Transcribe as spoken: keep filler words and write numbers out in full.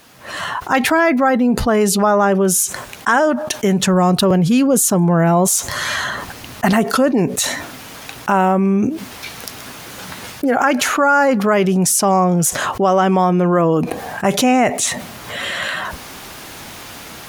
I tried writing plays while I was out in Toronto and he was somewhere else, and I couldn't. Um, you know, I tried writing songs while I'm on the road. I can't.